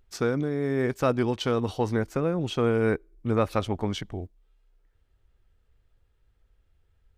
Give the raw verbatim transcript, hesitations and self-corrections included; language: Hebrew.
ציין היצע הדירות שהמחוז מייצר היום, או שלדעתך יש מקום לשיפור?